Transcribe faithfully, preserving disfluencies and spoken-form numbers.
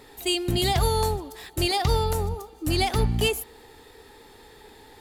Sim, mille u, mille u, mille u kiss.